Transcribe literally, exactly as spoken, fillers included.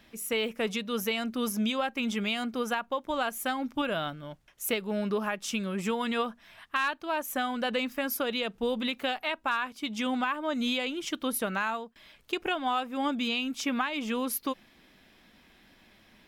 cerca de duzentos mil atendimentos à população por ano. Segundo Ratinho Júnior, a atuação da Defensoria Pública é parte de uma harmonia institucional que promove um ambiente mais justo